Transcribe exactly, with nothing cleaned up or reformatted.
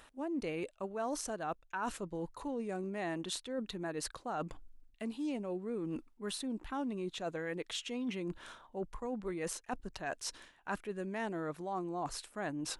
One day, a well-set-up, affable, cool young man disturbed him at his club, and he and O'Roon were soon pounding each other and exchanging opprobrious epithets after the manner of long-lost friends.